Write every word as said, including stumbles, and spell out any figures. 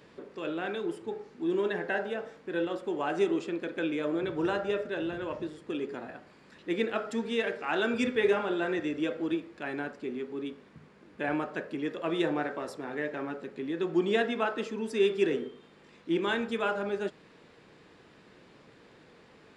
तो अल्लाह ने उसको उन्होंने हटा दिया, फिर अल्लाह उसको वाज़े रोशन कर कर लिया, उन्होंने भुला दिया, फिर अल्लाह ने वापस उसको लेकर आया। लेकिन अब चूँकि एक आलमगीर पैगाम अल्लाह ने दे दिया पूरी कायनात के लिए, पूरी क़यामत तक के लिए, तो अब ये हमारे पास में आ गया क़यामत तक के लिए। तो बुनियादी बातें शुरू से एक ही रही। ईमान की बात हमेशा